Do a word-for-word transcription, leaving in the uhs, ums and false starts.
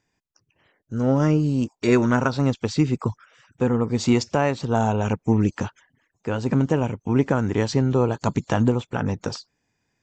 No hay eh, una raza en específico, pero lo que sí está es la, la República, que básicamente la República vendría siendo la capital de los planetas.